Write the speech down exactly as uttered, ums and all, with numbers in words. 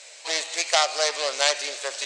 Peacock label in nineteen fifty.